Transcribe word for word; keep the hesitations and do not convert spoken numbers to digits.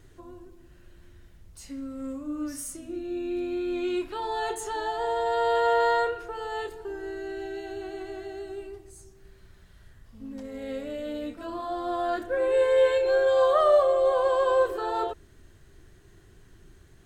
To seek a temperate place, may God bring